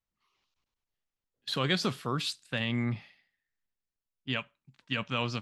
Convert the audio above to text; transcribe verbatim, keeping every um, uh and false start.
So I guess the first thing, yep, yep, that was a